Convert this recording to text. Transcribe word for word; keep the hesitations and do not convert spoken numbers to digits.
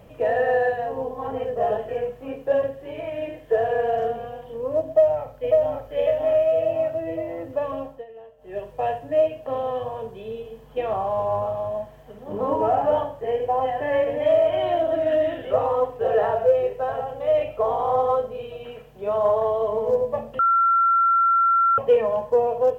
Cœur, on est barqué si petite, vous portez dans les rubans la surface mes conditions. Vous portez dans les rubans, cela dépasse mes conditions. Et encore